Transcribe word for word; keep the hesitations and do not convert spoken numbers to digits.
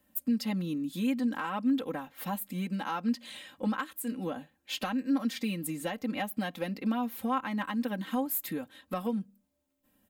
Termin jeden Abend oder fast jeden Abend um achtzehn Uhr standen und stehen sie seit dem ersten Advent immer vor einer anderen Haustür. Warum?